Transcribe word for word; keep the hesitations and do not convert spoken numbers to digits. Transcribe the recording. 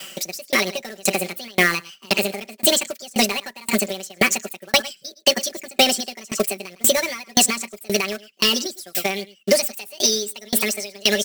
przede wszystkim, ale nie tylko, również reprezentacyjnej, no ale reprezentacyjnej siatkówki jeszcze dość daleko, teraz koncentrujemy się na siatkówce klubowej i w tym odcinku skoncentrujemy się nie tylko na siatkówce w wydaniu konsigowym, ale również na siatkówce w wydaniu Ligi Mistrzów. Duże sukcesy i z tego miejsca myślę, że już będziemy mogli